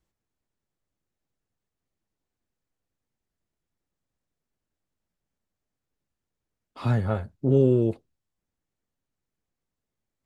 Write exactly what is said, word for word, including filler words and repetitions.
はいはい。おー。